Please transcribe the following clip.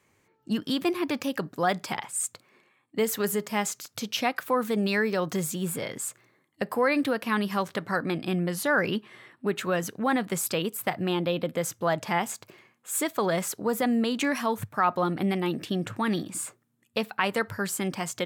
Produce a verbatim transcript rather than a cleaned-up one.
You even had to take a blood test. This was a test to check for venereal diseases. According to a county health department in Missouri, which was one of the states that mandated this blood test, syphilis was a major health problem in the nineteen twenties. If either person tested